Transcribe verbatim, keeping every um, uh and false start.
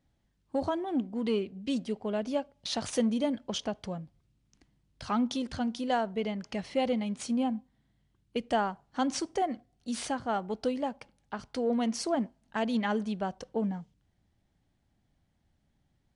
Horan nun gure bi jokolariak sartzen diren ostatuan. Tranquil-tranquila beren kafearen aintzinean, eta hantzuten izarra botoilak hartu omen zuen harin aldi bat ona.